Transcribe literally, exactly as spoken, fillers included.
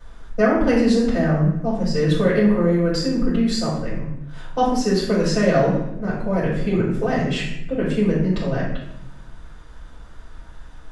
There are places in town, offices, where inquiry would soon produce something. Offices for the sale, not quite of human flesh, but of human intellect.